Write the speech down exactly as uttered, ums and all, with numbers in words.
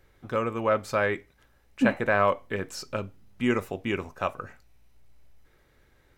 Go to the website, check it out. It's a beautiful, beautiful cover.